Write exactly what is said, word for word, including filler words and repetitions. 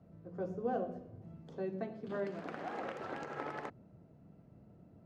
across the world. So thank you very much.